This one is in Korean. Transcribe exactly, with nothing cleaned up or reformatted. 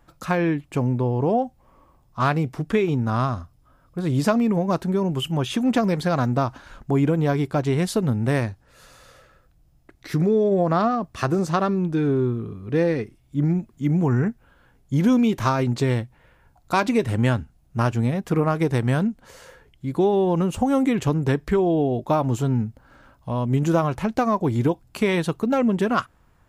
할 정도로 안이 부패해 있나. 그래서 이상민 의원 같은 경우는 무슨 뭐 시궁창 냄새가 난다 뭐 이런 이야기까지 했었는데 규모나 받은 사람들의 인물 이름이 다 이제 까지게 되면 나중에 드러나게 되면 이거는 송영길 전 대표가 무슨 어 민주당을 탈당하고 이렇게 해서 끝날 문제는